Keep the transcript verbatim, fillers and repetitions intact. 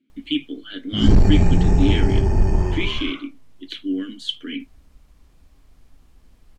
and people had long frequented the area, appreciating its warm spring.